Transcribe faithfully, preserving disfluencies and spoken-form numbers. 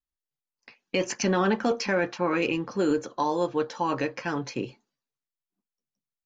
Its canonical territory includes all of Watauga County.